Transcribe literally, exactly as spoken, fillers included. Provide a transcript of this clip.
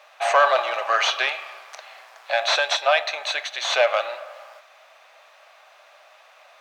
Furman University, and since nineteen sixty-seven,